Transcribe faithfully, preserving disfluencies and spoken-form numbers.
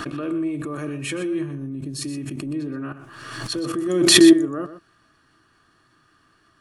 let me go ahead and show you, and then you can see if you can use it or not. So if we go to the reference,